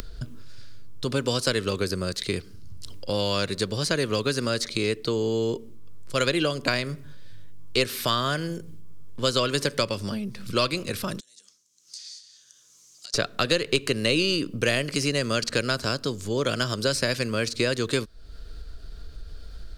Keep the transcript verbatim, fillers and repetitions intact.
तो फिर बहुत सारे व्लॉगर्स इमर्ज किए, और जब बहुत सारे व्लॉगर्स इमर्ज किए तो for a very long time Irfan was always the top of mind, vlogging Irfan. अच्छा, अगर एक नई ब्रांड किसी ने इमर्ज करना था तो वो राना हमजा सैफ इमर्ज किया, जो कि